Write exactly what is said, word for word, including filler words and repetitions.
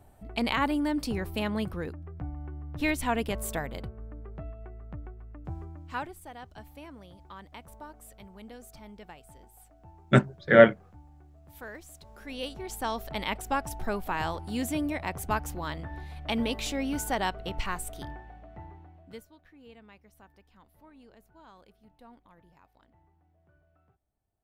and adding them to your family group. Here's how to get started. How to set up a family on Xbox and Windows ten devices. First, create yourself an Xbox profile using your Xbox One and make sure you set up a passkey. This will create a Microsoft account for you as well if you don't already have one.